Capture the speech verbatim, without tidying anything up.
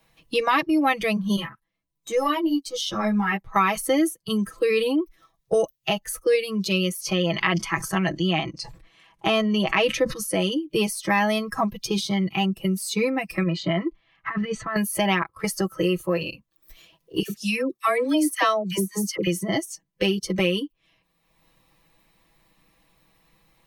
You might be wondering here, do I need to show my prices including or excluding G S T and add tax on at the end? And the A C C C, the Australian Competition and Consumer Commission, have this one set out crystal clear for you. If you only sell business to business, B to B,